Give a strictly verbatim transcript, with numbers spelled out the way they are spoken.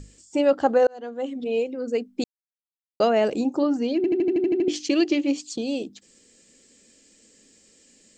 Sim, meu cabelo era vermelho, usei pinto igual ela. Inclusive, o estilo de vestir, tipo,